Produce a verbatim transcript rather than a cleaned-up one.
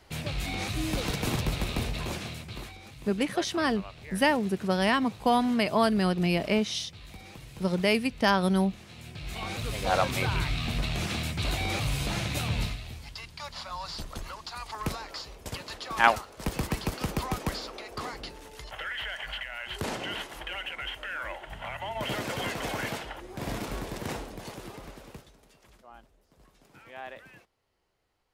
ובלי חשמל. זהו, זה כבר היה מקום מאוד מאוד מייאש. כבר די ויתרנו. Ow.